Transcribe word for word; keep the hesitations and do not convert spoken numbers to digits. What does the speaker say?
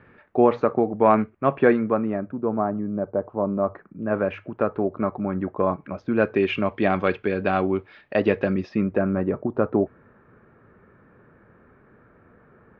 korszakokban. Napjainkban ilyen tudományünnepek vannak neves kutatóknak mondjuk a, a születésnapján, vagy például egyetemi szinten megy a kutató